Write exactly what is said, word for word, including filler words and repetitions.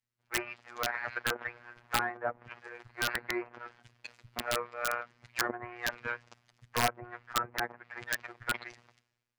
We do a half a dozen things signed up to the unification of uh, Germany and the broadening of contact between our two countries.